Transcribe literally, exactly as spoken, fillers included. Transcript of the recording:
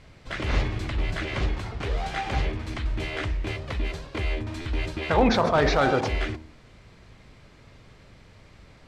Errungenschaft freigeschaltet.